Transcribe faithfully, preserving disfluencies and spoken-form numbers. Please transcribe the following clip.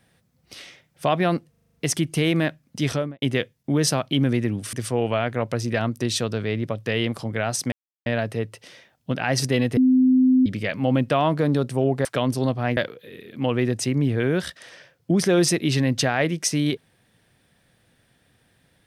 Fabian, es gibt Themen, die kommen in den U S A immer wieder auf. Davon, wer gerade Präsident ist oder welche Partei im Kongress Mehrheit hat. Und eines von diesen Themen. Momentan gehen ja die Wogen ganz unabhängig mal wieder ziemlich hoch. Auslöser war eine Entscheidung.